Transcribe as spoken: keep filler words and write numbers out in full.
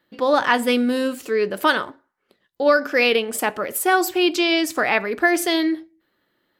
people as they move through the funnel, or creating separate sales pages for every person,